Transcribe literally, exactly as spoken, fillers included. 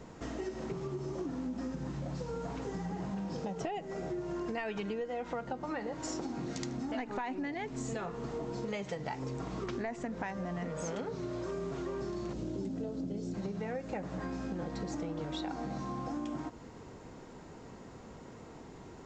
That's it. Now you leave it there for a couple minutes. Like five minutes? No, less than that. Less than five minutes. Mm-hmm. You close this. Be very careful not to stain yourself.